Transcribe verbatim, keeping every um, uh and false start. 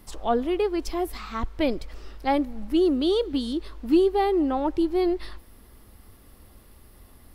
already which has happened, and we maybe we were not even